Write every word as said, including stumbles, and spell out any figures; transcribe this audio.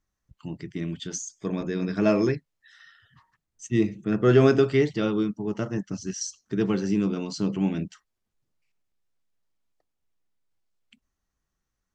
como que tiene muchas formas de donde jalarle. Sí, bueno, pero yo me tengo que ir, ya voy un poco tarde, entonces, ¿qué te parece si nos vemos en otro momento?